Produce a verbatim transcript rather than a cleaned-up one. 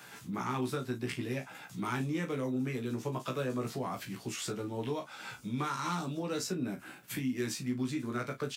مع وزارة الداخلية، مع النيابة العمومية لأنه فما قضايا مرفوعة في خصوص هذا الموضوع، مع مراسلنا في سيدي بوزيد. ونعتقد